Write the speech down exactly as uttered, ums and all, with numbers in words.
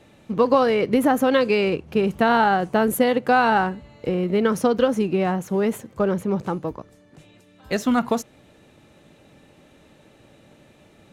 Un poco de, de esa zona que, que está tan cerca eh, de nosotros y que a su vez conocemos tan poco. Es una cosa